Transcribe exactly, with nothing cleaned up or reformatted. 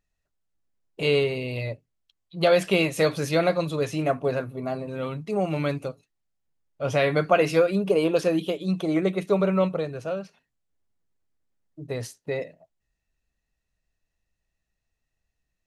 Eh, ya ves que se obsesiona con su vecina, pues al final, en el último momento. O sea, me pareció increíble, o sea, dije, increíble que este hombre no aprende, ¿sabes? De este,